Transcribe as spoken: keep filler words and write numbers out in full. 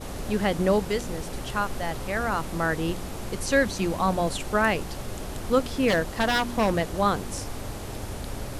You had no business to chop that hair off, Marty. It serves you almost right. Look here, cut off home at once.